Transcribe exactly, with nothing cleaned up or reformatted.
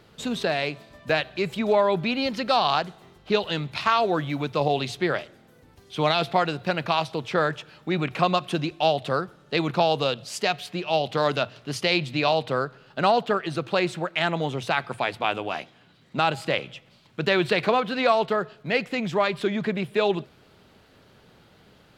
who say that if you are obedient to God, he'll empower you with the Holy Spirit. So when I was part of the Pentecostal church, we would come up to the altar. They would call the steps the altar, or the, the stage the altar. An altar is a place where animals are sacrificed, by the way, not a stage. But they would say, come up to the altar, make things right so you can be filled with